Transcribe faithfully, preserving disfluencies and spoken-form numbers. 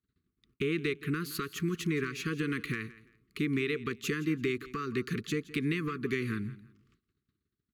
ਇਹ ਦੇਖਣਾ ਸੱਚਮੁੱਚ ਨਿਰਾਸ਼ਾਜਨਕ ਹੈ ਕਿ ਮੇਰੇ ਬੱਚਿਆਂ ਦੀ ਦੇਖਭਾਲ ਦੇ ਖਰਚੇ ਕਿੰਨੇ ਵੱਧ ਗਏ ਹਨ।